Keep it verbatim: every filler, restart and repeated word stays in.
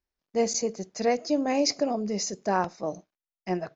Der sitte trettjin minsken om dizze tafel en der